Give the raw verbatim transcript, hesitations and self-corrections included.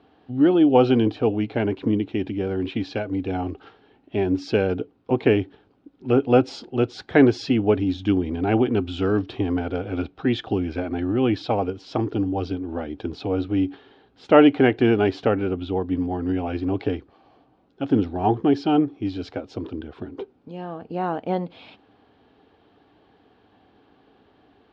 really wasn't until we kind of communicated together and she sat me down and said, okay, let, let's let's kind of see what he's doing. And I went and observed him at a, at a preschool he was at, and I really saw that something wasn't right. And so as we started connecting and I started absorbing more and realizing, okay, nothing's wrong with my son. He's just got something different. Yeah, yeah. And